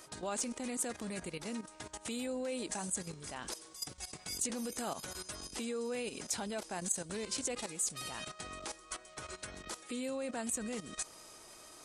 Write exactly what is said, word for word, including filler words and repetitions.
워싱턴에서 보내드리는 브이오에이 방송입니다. 지금부터 브이오에이 저녁 방송을 시작하겠습니다. 브이오에이 방송은